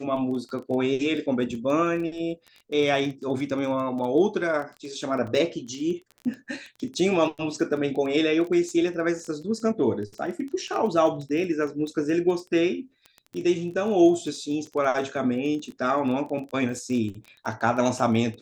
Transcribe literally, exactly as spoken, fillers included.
uma música com ele, com Bad Bunny, é, aí ouvi também uma, uma outra artista chamada Becky G, que tinha uma música também com ele, aí eu conheci ele através dessas duas cantoras. Aí fui puxar os álbuns deles, as músicas dele, gostei, e desde então ouço, assim, esporadicamente e tal, não acompanho, assim, a cada lançamento